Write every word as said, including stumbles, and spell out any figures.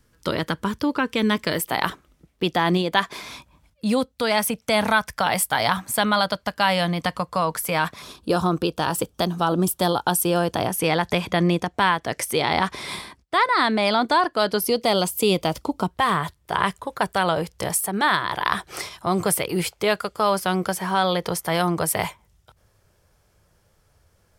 Ja tapahtuu kaiken näköistä ja pitää niitä juttuja sitten ratkaista ja samalla totta kai on niitä kokouksia, johon pitää sitten valmistella asioita ja siellä tehdä niitä päätöksiä. Ja tänään meillä on tarkoitus jutella siitä, että kuka päättää, kuka taloyhtiössä määrää. Onko se yhtiökokous, onko se hallitus tai onko se